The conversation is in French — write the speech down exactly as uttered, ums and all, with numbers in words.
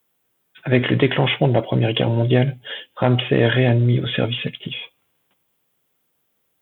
Avec le déclenchement de la Première Guerre mondiale, Ramsay est réadmis au service actif.